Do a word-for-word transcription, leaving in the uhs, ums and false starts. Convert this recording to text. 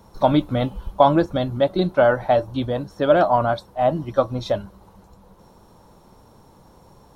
commitment, Congressman McIntyre has given several honors and recognition.